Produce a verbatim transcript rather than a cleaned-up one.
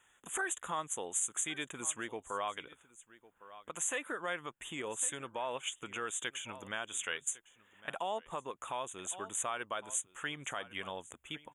The first consuls succeeded to this regal prerogative, but the sacred right of appeal soon abolished the jurisdiction of the magistrates, and all public causes were decided by the supreme tribunal of the people.